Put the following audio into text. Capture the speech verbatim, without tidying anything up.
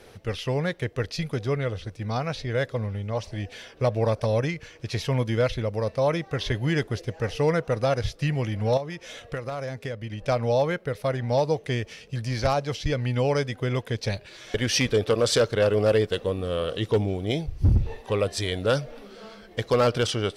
Persone che per cinque giorni alla settimana si recano nei nostri laboratori, e ci sono diversi laboratori, per seguire queste persone, per dare stimoli nuovi, per dare anche abilità nuove, per fare in modo che il disagio sia minore di quello che c'è. È riuscita intorno a sé a creare una rete con i comuni, con l'azienda e con altre associazioni.